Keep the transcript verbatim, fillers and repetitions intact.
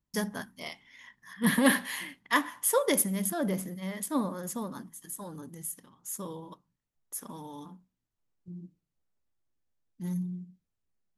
ちゃったんで。あ、そうですね、そうですね。そう、そうなんです。そうなんですよ。そう、そう。うん。うん